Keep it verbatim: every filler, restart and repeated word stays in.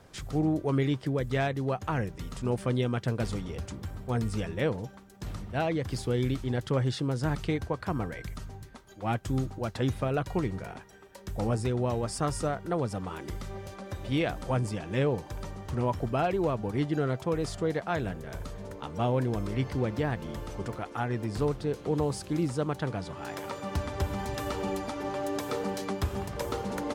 Shukuru wamiliki wa jadi wa ardhi tunaofanyia matangazo yetu. Kuanzia leo, idhaa ya Kiswahili inatoa heshima zake kwa Kamareg, watu wa taifa la Kulinga, kwa wazee wao wa sasa na wa zamani. Pia kuanzia leo, tunawakubali wa Aboriginal na Torres Strait Islander ambao ni wamiliki wa jadi kutoka ardhi zote unaosikiliza matangazo haya.